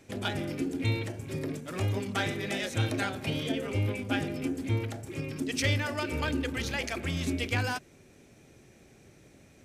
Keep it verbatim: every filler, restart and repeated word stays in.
The train a run on the bridge like a breeze, the gala.